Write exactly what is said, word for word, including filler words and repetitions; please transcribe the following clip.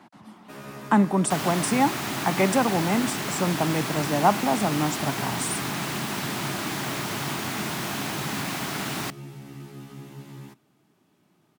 En conseqüència, aquests arguments són també traslladables al nostre cas.